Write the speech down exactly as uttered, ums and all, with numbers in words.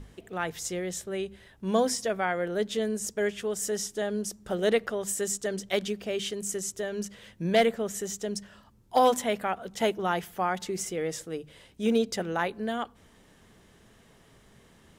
life seriously. Most of our religions, spiritual systems, political systems, education systems, medical systems, all take, our, take life far too seriously. You need to lighten up.